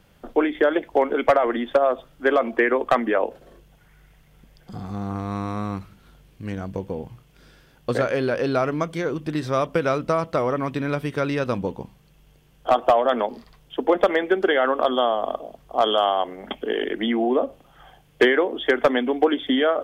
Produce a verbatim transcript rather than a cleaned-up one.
policiales con el parabrisas delantero cambiado. Ah, mira, poco. O sea, el, el arma que utilizaba Peralta hasta ahora no tiene la fiscalía tampoco. Hasta ahora no. Supuestamente entregaron a la a la eh, viuda, pero ciertamente un policía